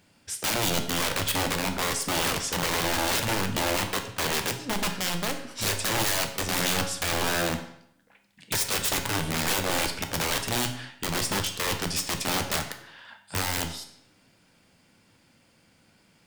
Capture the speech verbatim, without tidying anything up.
Старомодного, почему-то он смеялся, было неохота поверить. Затем я позвонил своему источнику в Львове, одному из преподавателей, и выяснил, что это действительно так.